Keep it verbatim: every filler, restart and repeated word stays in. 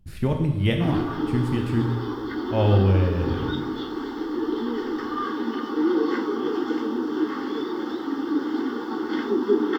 fjortende januar tyve fireogtyve. Og øh,